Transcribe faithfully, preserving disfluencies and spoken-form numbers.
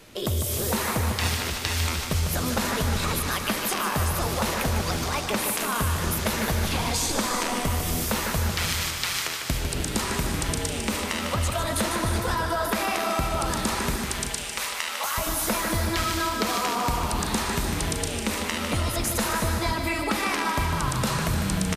Somebody has my guitar, so I can look like a star. Spend the cash line. What you gonna do with Bravo Zero? Why you standing on the wall? Music starting everywhere.